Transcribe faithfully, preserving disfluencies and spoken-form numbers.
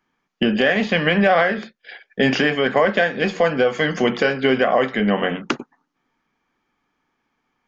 Die dänische Minderheit in Schleswig-Holstein ist von der fünf Prozent Hürde ausgenommen.